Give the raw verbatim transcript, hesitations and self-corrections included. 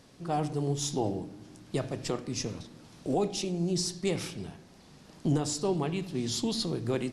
каждому слову, я подчеркиваю еще раз, очень неспешно. На сто молитвы Иисусовой говорит